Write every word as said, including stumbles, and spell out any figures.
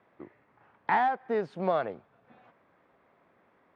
at this money.